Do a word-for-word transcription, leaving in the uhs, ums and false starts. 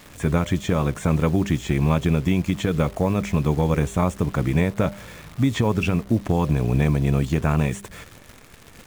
Ivice Dačića, Aleksandra Vučića i Mlađana Dinkića da konačno dogovore sastav kabineta biće održan u podne u Nemanjinoj jedanaest.